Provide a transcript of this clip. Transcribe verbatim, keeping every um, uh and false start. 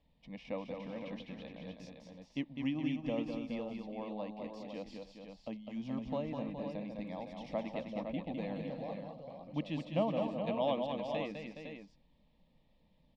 a show that you're interested in. It's, it really does feel more like it's just a user play than it is anything else to try to get more people there. Which is, no, no, and all I was going to say is,